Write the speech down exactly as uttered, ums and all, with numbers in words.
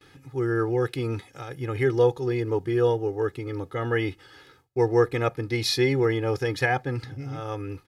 We're working, uh, you know, here locally in Mobile. We're working in Montgomery. We're working up in D C where, you know, things happen. Mm-hmm. Um,